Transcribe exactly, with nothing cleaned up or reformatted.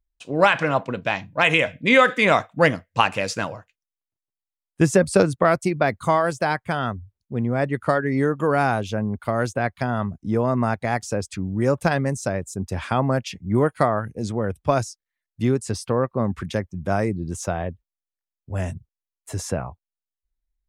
We're wrapping it up with a bang right here. New York, New York, Ringer Podcast Network. This episode is brought to you by Cars dot com. When you add your car to your garage on Cars dot com, you'll unlock access to real-time insights into how much your car is worth. Plus, view its historical and projected value to decide when to sell.